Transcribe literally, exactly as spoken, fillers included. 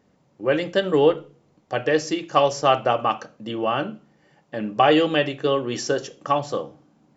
Wellington Road Pardesi Khalsa Dharmak Diwan and Biomedical Research Council